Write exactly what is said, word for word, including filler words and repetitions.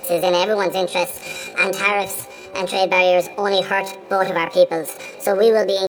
is in everyone's interest, and tariffs and trade barriers only hurt both of our peoples. So we will be